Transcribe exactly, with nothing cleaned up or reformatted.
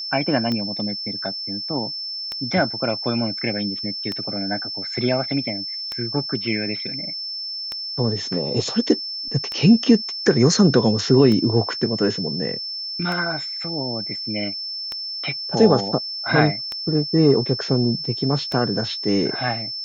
相手が何を求めているかっていうのと、じゃあ僕らはこういうものを作ればいいんですねっていうところのなんかこう、すり合わせみたいなのってすごく重要ですよね。そうですね。え、それって、だって研究って言ったら予算とかもすごい動くってことですもんね。まあ、そうですね。結例えば構、さ、サンはい、プルでお客さんにできましたって出して、はい。